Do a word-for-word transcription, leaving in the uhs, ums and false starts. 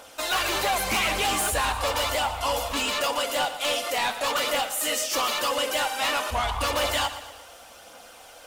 Throw it up, sis trunk, throw it up, man apart, throw it up.